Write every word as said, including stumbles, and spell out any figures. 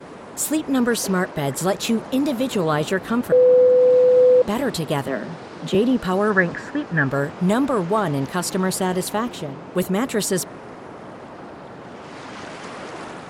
Sleep Number smart beds let you individualize your comfort better together. J D Power ranks Sleep Number number one in customer satisfaction with mattresses